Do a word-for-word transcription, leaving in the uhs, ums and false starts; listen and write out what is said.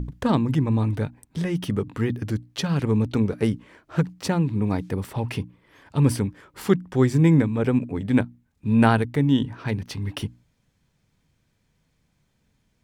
ꯍꯞꯇꯥ ꯑꯃꯒꯤ ꯃꯃꯥꯡꯗ ꯂꯩꯈꯤꯕ ꯕ꯭ꯔꯦꯗ ꯑꯗꯨ ꯆꯥꯔꯕ ꯃꯇꯨꯡꯗ ꯑꯩ ꯍꯛꯆꯥꯡ ꯅꯨꯡꯉꯥꯏꯇꯕ ꯐꯥꯎꯈꯤ ꯑꯃꯁꯨꯡ ꯐꯨꯗ ꯄꯣꯏꯖꯅꯤꯡꯅ ꯃꯔꯝ ꯑꯣꯏꯗꯨꯅ ꯅꯥꯔꯛꯀꯅꯤ ꯍꯥꯏꯅ ꯆꯤꯡꯅꯈꯤ꯫